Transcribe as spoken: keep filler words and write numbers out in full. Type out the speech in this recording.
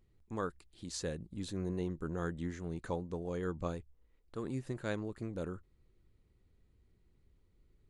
"Mark," he said, using the name Bernard usually called the lawyer by, "don't you think I am looking better?"